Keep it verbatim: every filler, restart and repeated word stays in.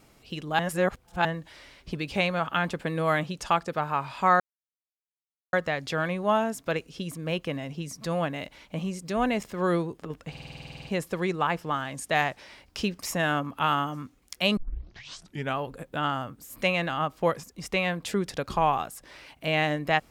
He left their fun. He became an entrepreneur, and he talked about how hard that journey was, but he's making it. He's doing it, and he's doing it through his three lifelines that keeps him um, anchored. You know, um, staying uh, for staying true to the cause, and that